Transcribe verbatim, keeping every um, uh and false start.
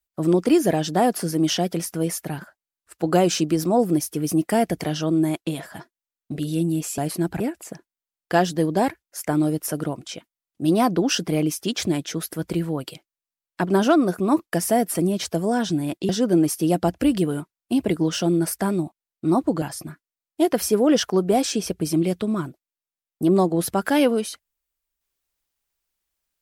Внутри зарождаются замешательство и страх. В пугающей безмолвности возникает отраженное эхо. Биение силась напрягаться. Каждый удар становится громче. Меня душит реалистичное чувство тревоги. Обнаженных ног касается нечто влажное, и ожиданности я подпрыгиваю и приглушенно стану, но пугасно. Это всего лишь клубящийся по земле туман. Немного успокаиваюсь.